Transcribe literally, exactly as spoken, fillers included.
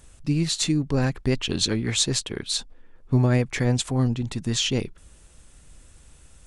These two black bitches are your sisters, whom I have transformed into this shape.